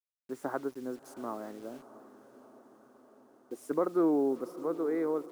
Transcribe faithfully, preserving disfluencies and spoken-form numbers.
لسه لحد دلوقتي الناس بتسمعه يعني فاهم. بس برضه بس برضه ايه هو